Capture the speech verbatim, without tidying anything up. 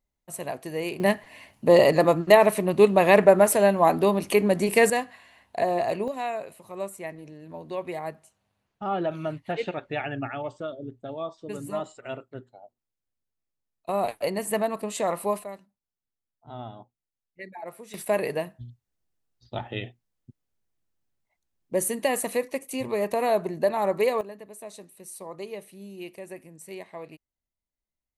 مثلا او تضايقنا ب... لما بنعرف ان دول مغاربه مثلا وعندهم الكلمه دي كذا، آه، قالوها فخلاص يعني الموضوع بيعدي. اه لما انتشرت يعني مع وسائل التواصل بالظبط. الناس عرفتها. اه الناس زمان ما كانوش يعرفوها فعلا، اه ما يعرفوش الفرق ده. صحيح. بس انت سافرت كتير يا ترى بلدان عربيه، ولا انت بس عشان في السعوديه في كذا جنسيه حواليك؟